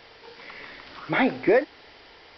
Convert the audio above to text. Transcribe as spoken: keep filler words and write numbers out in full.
My goodness.